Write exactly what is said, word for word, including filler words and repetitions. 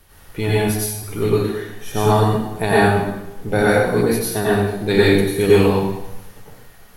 Pianists include Sean M. Berkowitz and David Filo.